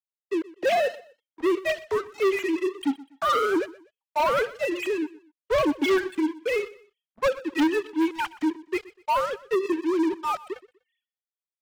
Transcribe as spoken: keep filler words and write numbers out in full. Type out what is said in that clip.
Yes, the expectation is to turn our attention from here to space, but to do this we have to fix our attention to an object.